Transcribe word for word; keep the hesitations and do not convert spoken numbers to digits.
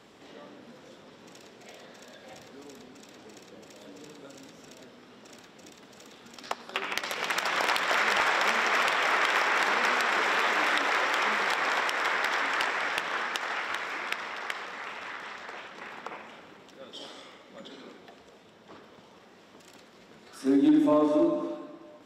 Sevgili Fazıl